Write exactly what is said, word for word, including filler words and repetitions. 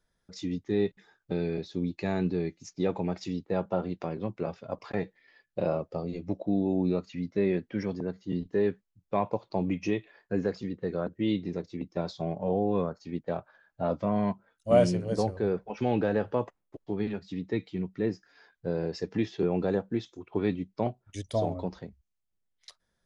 activité euh, ce week-end, euh, qu'est-ce qu'il y a comme activité à Paris, par exemple. Af- Après, euh, à Paris, il y a beaucoup d'activités, il y a toujours des activités, peu importe ton budget, il y a des activités gratuites, des activités à cent euros, activités à, à vingt. Ouais, c'est Hum, vrai, c'est Donc, vrai. euh, franchement, on galère pas pour trouver une activité qui nous plaise. Euh, c'est plus, euh, on galère plus pour trouver du temps Du pour se temps, ouais. rencontrer.